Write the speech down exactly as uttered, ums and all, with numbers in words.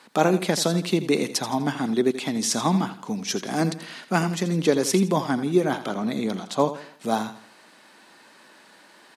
برای کسانی که به اتهام حمله به کنیسه ها محکوم شدند و همچنین جلسه‌ای با همه رهبران ایالت‌ها و